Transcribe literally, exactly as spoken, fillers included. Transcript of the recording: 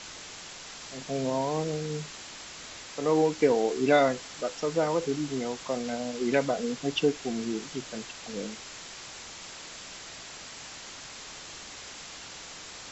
Thấy nó nó kiểu ý là bạn xã giao các thứ đi nhiều, còn à, ý là bạn hay chơi cùng thì thì cần phải